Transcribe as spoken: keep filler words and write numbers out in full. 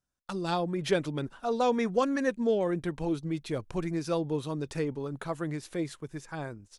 "Allow me, gentlemen, allow me one minute more," interposed Mitya, putting his elbows on the table and covering his face with his hands.